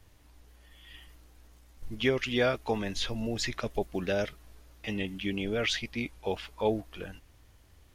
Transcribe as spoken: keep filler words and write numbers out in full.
Georgia comenzó música popular en el University of Auckland.